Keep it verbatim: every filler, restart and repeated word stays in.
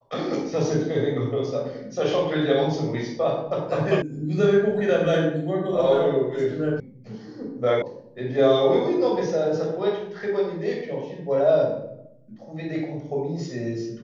Ça, c'est très rigolo, ça. Sachant que les diamants ne se brisent pas. Vous avez compris la blague. Je vois qu'on a Ah fait un oui, point oui, personnel. oui. D'accord. Eh bien, oui, oui, non, mais ça, ça pourrait être une très bonne idée. Puis ensuite, voilà, trouver des compromis, c'est c'est